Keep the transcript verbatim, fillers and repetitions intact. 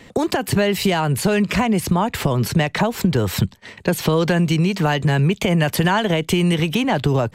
Unter zwölf Jahren sollen keine Smartphones mehr kaufen dürfen. Das fordern die Nidwaldner Mitte-Nationalrätin Regina Durek